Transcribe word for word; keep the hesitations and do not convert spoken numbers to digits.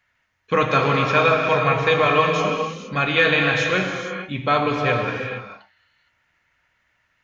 Protagonizada por Marcelo Alonso, María Elena Suez y Pablo Cerda.